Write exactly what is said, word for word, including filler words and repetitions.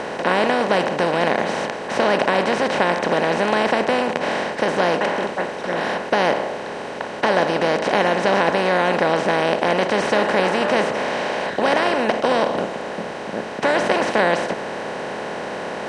I know, like, the winners. So, like, I just attract winners in life, I think. Because, like, I think that's true. But I love you, bitch. And I'm so happy you're on girls' night. And it's just so crazy because when I, well, first things first,